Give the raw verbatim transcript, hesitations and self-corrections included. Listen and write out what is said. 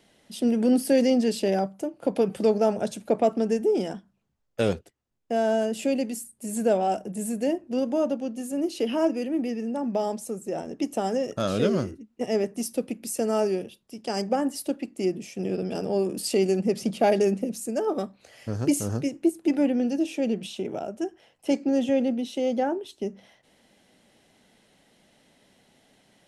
Şimdi bunu söyleyince şey yaptım. Kapa program açıp kapatma dedin ya. Evet. Ee, şöyle bir dizi de var. Dizide bu, bu arada bu dizinin şey her bölümü birbirinden bağımsız yani. Bir tane Ha, öyle mi? şey, evet, distopik bir senaryo. Yani ben distopik diye düşünüyorum yani o şeylerin hepsi, hikayelerin hepsini, ama Hı hı, hı biz hı. bir, biz bir bölümünde de şöyle bir şey vardı. Teknoloji öyle bir şeye gelmiş ki